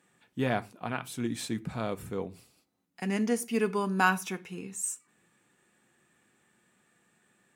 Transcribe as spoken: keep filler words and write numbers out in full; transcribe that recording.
Yeah, an absolutely superb film. An indisputable masterpiece.